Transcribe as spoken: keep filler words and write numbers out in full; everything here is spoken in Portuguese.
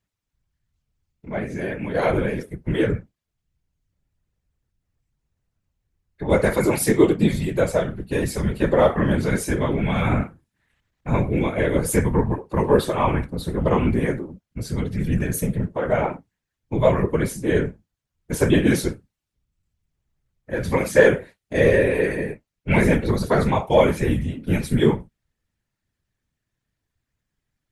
Mas é molhado, né? Eles ficam com medo. Eu vou até fazer um seguro de vida, sabe? Porque aí se eu me quebrar, pelo menos eu recebo alguma, alguma, é, eu recebo pro- proporcional, né? Então se eu quebrar um dedo, no seguro de vida, ele sempre me pagar o valor por esse dedo. Você sabia disso? É, tô falando sério. É, um exemplo, se você faz uma pólice aí de quinhentos mil,